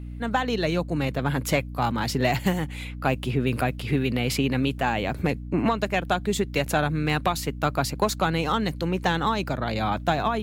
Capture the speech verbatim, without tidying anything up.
välillä joku meitä vähän tsekkaamaan silleen, kaikki hyvin, kaikki hyvin, ei siinä mitään. Ja me monta kertaa kysyttiin, että saadaan meidän passit takaisin ja koskaan ei annettu mitään aikarajaa tai